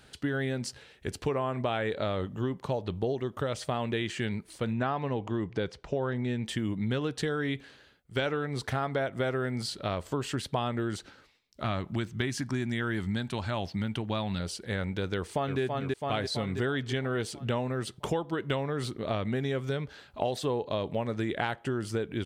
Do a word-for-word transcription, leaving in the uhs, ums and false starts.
experience. It's put on by a group called the Boulder Crest Foundation. Phenomenal group that's pouring into military veterans, combat veterans, uh, first responders, uh, with basically in the area of mental health, mental wellness. And uh, they're funded, they're funded by some funded, very generous donors, corporate donors, uh, many of them. Also, uh, one of the actors that is